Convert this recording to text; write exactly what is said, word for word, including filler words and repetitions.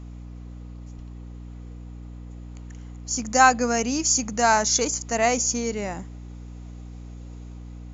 всегда говори всегда шесть вторая серия